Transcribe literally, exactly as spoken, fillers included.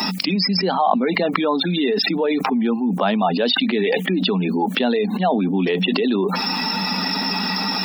ဒီစီစဉ်ဟာအမေရိကန်ပြည်ထောင်စုရဲ့စီးပွားရေးဖွံ့ဖြိုးမှုပိုင်းမှာရရှိခဲ့တဲ့အတွေ့အကြုံတွေကိုပြန်လည်မျှဝေဖို့လည်းဖြစ်တယ်လို့